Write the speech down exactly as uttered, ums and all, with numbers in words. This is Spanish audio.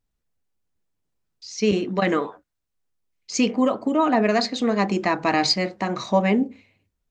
Sí, bueno, sí, Kuro, Kuro, la verdad es que es una gatita para ser tan joven.